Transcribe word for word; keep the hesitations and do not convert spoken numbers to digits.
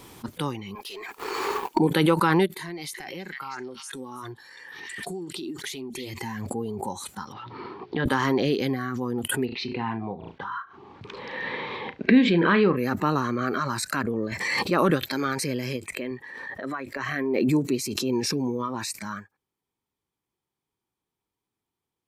toinenkin. Mutta joka nyt hänestä erkaannuttuaan kulki yksin tietään kuin kohtalo, jota hän ei enää voinut miksikään muuttaa. Pyysin ajuria palaamaan alas kadulle ja odottamaan siellä hetken, vaikka hän jupisikin sumua vastaan.